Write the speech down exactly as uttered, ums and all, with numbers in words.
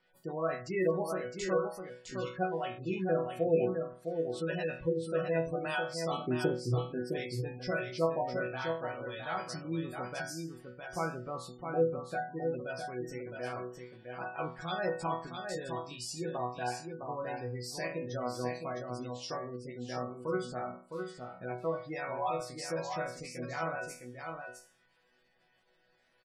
So what I did, almost like a turf, was kind of like lean them forward. So they had to post their head from outside, outside their face, and then try to jump on the background away. That to me was the best, probably the best, probably the best, the best way to take them down. I would kind of talk to D C about that going into his second John Jones fight because he was struggling to take him down the first time. First time, and I felt like he had a lot of success trying to take him down. Take him down.